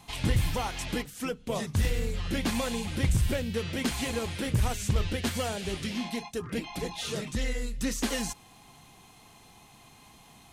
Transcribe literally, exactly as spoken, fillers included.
Big rocks, big flipper, big money, big spender, big getter, big hustler, big grinder. Do you get the big picture? This is